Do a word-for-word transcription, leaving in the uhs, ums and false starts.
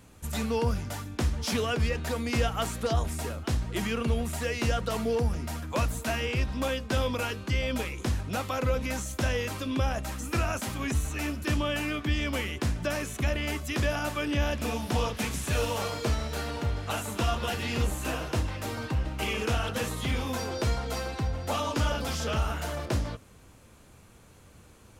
Стеной человеком я остался, и вернулся я домой. Вот стоит мой дом родимый, на пороге стоит мать. Здравствуй, сын, ты мой любимый, дай скорее тебя обнять. Ну вот и все, освободился, и радостью полна душа.